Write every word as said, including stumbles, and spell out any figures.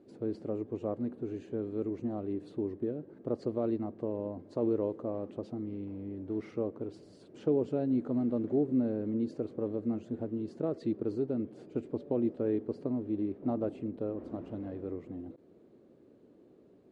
swojej straży pożarnej, którzy się wyróżniali w służbie. Pracowali na to cały rok, a czasami dłuższy okres. Przełożeni, komendant główny, minister spraw wewnętrznych administracji i prezydent Rzeczpospolitej postanowili nadać im te odznaczenia i wyróżnienia.